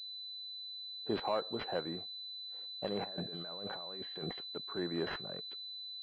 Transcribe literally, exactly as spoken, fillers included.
His heart was heavy, and he had been melancholy since the previous night.